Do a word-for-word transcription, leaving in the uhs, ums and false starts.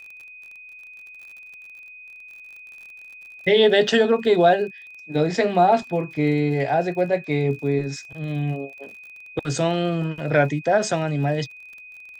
Sí, de hecho yo creo que igual lo dicen más porque haz de cuenta que pues, mm, pues son ratitas, son animales